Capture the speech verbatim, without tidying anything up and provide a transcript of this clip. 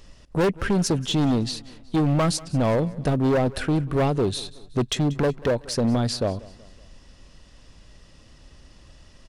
Great Prince of Genies, you must know that we are three brothers, the two black dogs and myself.